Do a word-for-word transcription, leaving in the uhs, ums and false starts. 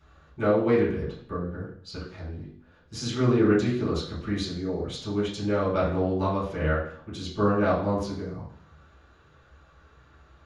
No, wait a bit, Burger, said Kennedy. This is really a ridiculous caprice of yours, to wish to know about an old love affair which has burned out months ago.